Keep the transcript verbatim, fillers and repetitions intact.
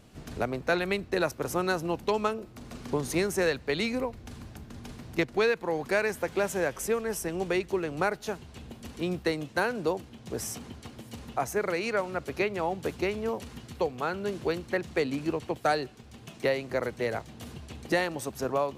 Lamentablemente las personas no toman conciencia del peligro que puede provocar esta clase de acciones en un vehículo en marcha, intentando pues, hacer reír a una pequeña o a un pequeño, tomando en cuenta el peligro total que hay en carretera. Ya hemos observado